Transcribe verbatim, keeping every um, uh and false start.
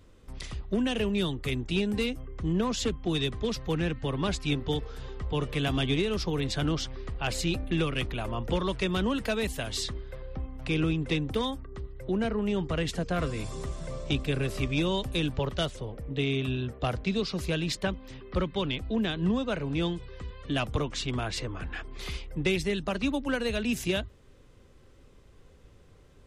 Una reunión que entiende no se puede posponer por más tiempo porque la mayoría de los ourensanos así lo reclaman. Por lo que Manuel Cabezas, que lo intentó una reunión para esta tarde y que recibió el portazo del Partido Socialista, propone una nueva reunión la próxima semana. Desde el Partido Popular de Galicia